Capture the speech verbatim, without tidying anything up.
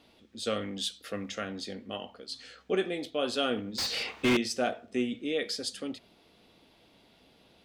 zones from transient markers. What it means by zones is that the E X S twenty